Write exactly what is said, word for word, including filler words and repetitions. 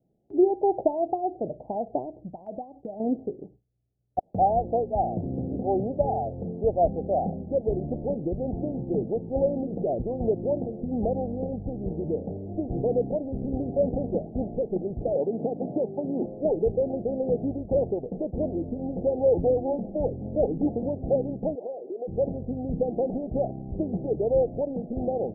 Vehicle qualifies for the Carfax buyback guarantee. Okay, guys, before you buy, give us a thought. Get ready to play big and save big with Delayed Nissan during the twenty eighteen Model Year in Savings Event. Save on the twenty eighteen Nissan Sentra, impressively styled and packaged just for you. Or the family family S U V crossover, the twenty eighteen Nissan Rogue or Rogue Sport. Or you can work hard and play hard in the twenty eighteen Nissan Frontier truck. Save big on all twenty eighteen models.